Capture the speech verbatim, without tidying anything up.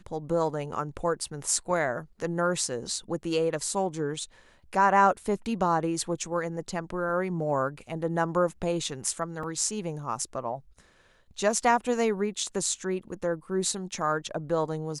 building on Portsmouth Square, the nurses, with the aid of soldiers, got out fifty bodies which were in the temporary morgue and a number of patients from the receiving hospital. Just after they reached the street with their gruesome charge, a building was